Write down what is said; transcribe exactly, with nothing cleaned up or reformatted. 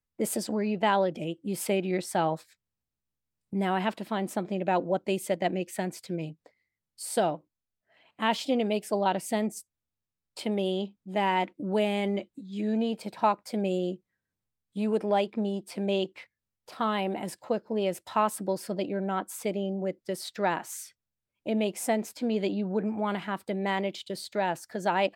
This is where you validate. You say to yourself, now I have to find something about what they said that makes sense to me. So, Ashton, it makes a lot of sense to me that when you need to talk to me, you would like me to make time as quickly as possible so that you're not sitting with distress. It makes sense to me that you wouldn't want to have to manage distress because I